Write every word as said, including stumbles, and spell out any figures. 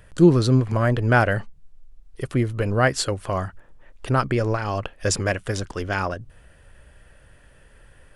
Dualism of mind and matter, if we've been right so far, cannot be allowed as metaphysically valid.